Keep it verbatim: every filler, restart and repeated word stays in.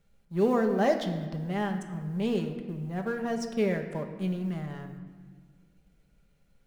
Your legend demands a maid who never has cared for any man.